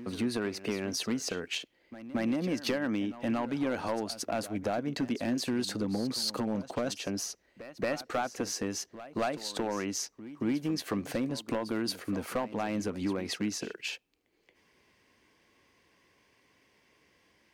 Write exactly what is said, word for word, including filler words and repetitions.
of User Experience Research. My name is Jeremy, and I'll be your host as we dive into the answers to the most common questions, best practices, life stories, readings from famous bloggers from the front lines of U X research.